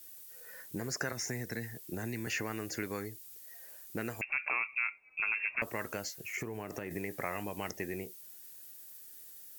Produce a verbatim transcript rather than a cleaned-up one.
ನಮಸ್ಕಾರ ಸ್ನೇಹಿತರೆ, ನಾನು ನಿಮ್ಮ ಶಿವಾನಂದ್ ಸುಳಿಭಾವಿ. ನನ್ನ ಪಾಡ್ಕಾಸ್ಟ್ ಶುರು ಮಾಡ್ತಾ ಇದ್ದೀನಿ, ಪ್ರಾರಂಭ ಮಾಡ್ತಿದ್ದೀನಿ.